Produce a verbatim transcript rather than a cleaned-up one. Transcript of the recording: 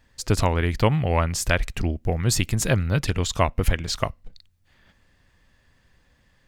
detaljrikdom og en sterk tro på musikkens evne til å skape fellesskap.